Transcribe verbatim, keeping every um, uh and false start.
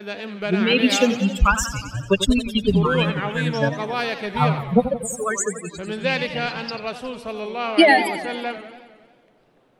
Maybe shouldn't be trusting, but we keep in mind وقضايا كثيرة. فمن ذلك أن الرسول صلى الله عليه وسلم